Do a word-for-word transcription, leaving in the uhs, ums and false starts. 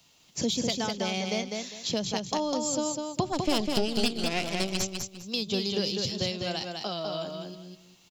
So she so sat she down there, and then, then she was she like, "Oh, oh so, so both of you are going late, right?" And then we, me and Jolie looked at each other and we were like, "Uh."